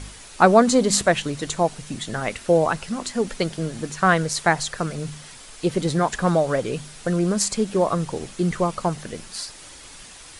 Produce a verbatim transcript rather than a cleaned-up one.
I wanted especially to talk with you tonight, for I cannot help thinking that the time is fast coming, if it has not come already, when we must take your uncle into our confidence.